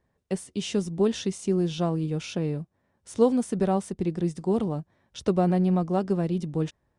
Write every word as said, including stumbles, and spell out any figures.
С еще с большей силой сжал ее шею, словно собирался перегрызть горло, чтобы она не могла говорить больше.